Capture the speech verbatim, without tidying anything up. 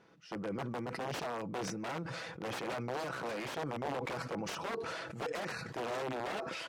שבאמת באמת לא נשאר הרבה זמן, והשאלה מי אחראי שם ומי לוקח את המושכות ואיך תראה אלוהה